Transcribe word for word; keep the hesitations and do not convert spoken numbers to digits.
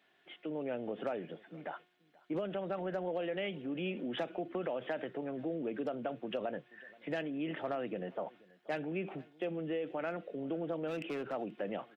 시도 논의한 것으로 알려졌습니다. 이번 정상회담과 관련해 유리 우샤코프 러시아 대통령궁 외교 담당 보좌관은 지난 이 일 전화회견에서 양국이 국제 문제에 관한 공동 성명을 계획하고 있다며